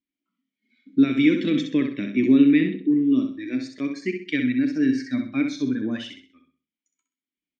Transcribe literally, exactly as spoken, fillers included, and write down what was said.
L'avió transporta igualment un lot de gas tòxic que amenaça d'escampar sobre Washington.